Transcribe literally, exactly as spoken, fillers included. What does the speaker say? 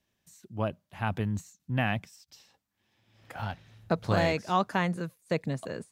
what happens next. God. A plague, Plagues. all kinds of sicknesses.